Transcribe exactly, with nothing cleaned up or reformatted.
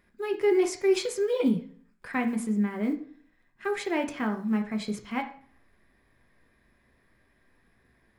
"My goodness gracious me!" cried Missus Madden. "How should I tell, my precious pet?"